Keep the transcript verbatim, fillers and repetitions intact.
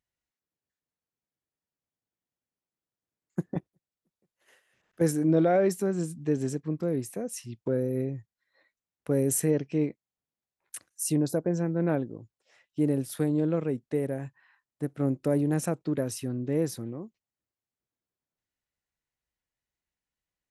Pues no lo había visto desde, desde ese punto de vista. Sí puede, puede ser que si uno está pensando en algo y en el sueño lo reitera, de pronto hay una saturación de eso, ¿no?